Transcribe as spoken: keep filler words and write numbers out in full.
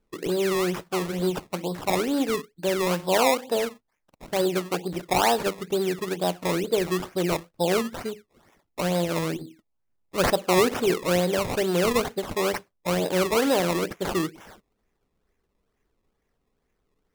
E quando a gente acabou saindo, dando uma volta, saindo um pouco de casa, porque tem muito lugar para ir, a gente foi na ponte. É, essa ponte, é, na semana, as pessoas é, andam nela, né? Tipo assim,